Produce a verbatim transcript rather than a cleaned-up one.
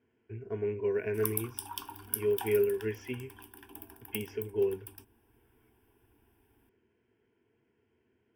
among our enemies, you will receive a piece of gold.